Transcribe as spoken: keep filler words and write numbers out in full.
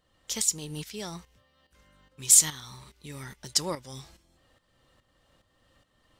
Kiss made me feel. Misao, you're adorable.